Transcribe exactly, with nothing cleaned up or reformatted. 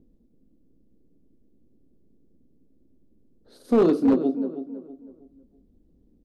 そうですね、僕、